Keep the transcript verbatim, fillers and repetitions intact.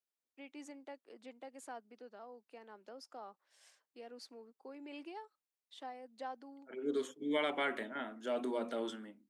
प्रीति जिंटा जिंटा के साथ भी तो था वो, क्या नाम था उसका यार उस मूवी, कोई मिल गया शायद, जादू। अरे वो तो शुरू वाला पार्ट है ना, जादू आता है उसमें।